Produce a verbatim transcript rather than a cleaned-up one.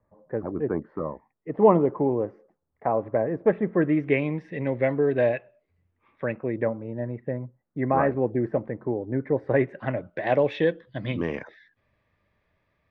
I would think so. It's one of the coolest college basketball, especially for these games in November that, frankly, don't mean anything. You might right. as well do something cool. Neutral sites on a battleship. I mean, man.